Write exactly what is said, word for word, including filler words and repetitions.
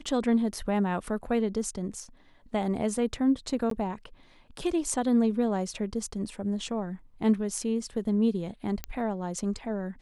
children had swam out for quite a distance. Then, as they turned to go back, Kitty suddenly realized her distance from the shore, and was seized with immediate and paralyzing terror.